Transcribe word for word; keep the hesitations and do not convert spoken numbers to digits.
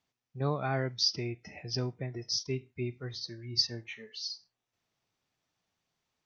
No Arab state has opened its state papers to researchers.